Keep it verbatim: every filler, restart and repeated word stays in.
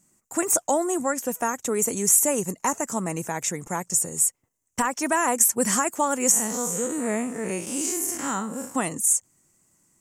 Quince only works with factories that use safe and ethical manufacturing practices. Pack your bags with high-quality Quince.